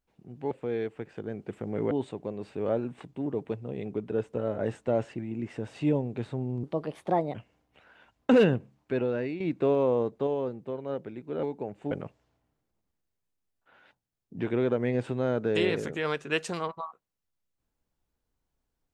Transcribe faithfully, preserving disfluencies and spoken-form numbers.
Pues fue, fue excelente, fue muy bueno. Incluso cuando se va al futuro, pues, ¿no? Y encuentra esta, esta civilización que es un... Un toque extraña. Pero de ahí todo, todo en torno a la película fue confuso. Bueno, yo creo que también es una Sí, de... efectivamente. De hecho, no, no,